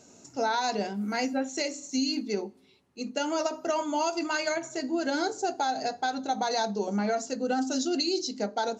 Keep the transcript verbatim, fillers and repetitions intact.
clara, mais acessível. Então, ela promove maior segurança para, para o trabalhador, maior segurança jurídica para o